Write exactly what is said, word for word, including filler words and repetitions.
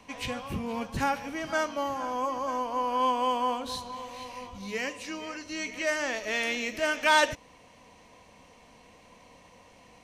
که تو تقویم ماست یه جور دیگه عید قدیم